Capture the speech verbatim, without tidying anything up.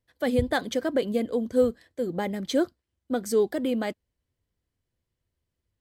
và hiến tặng cho các bệnh nhân ung thư từ ba năm trước. Mặc dù cắt đi mái